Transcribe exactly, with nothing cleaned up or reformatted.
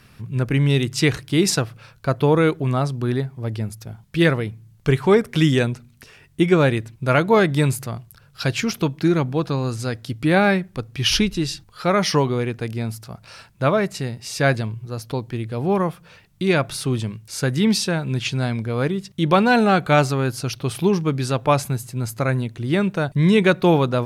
на примере тех кейсов, которые у нас были в агентстве. Первый. Приходит клиент и говорит: дорогое агентство, хочу, чтобы ты работала за кей пи ай, подпишитесь. Хорошо, говорит агентство, давайте сядем за стол переговоров и обсудим. Садимся, начинаем говорить, и банально оказывается, что служба безопасности на стороне клиента не готова давать